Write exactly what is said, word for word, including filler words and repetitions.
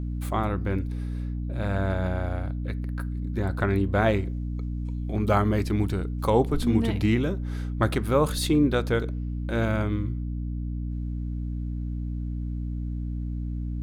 vader ben. Uh, ik ja, kan er niet bij om daarmee te moeten kopen, te nee. moeten dealen. Maar ik heb wel gezien dat er... Um,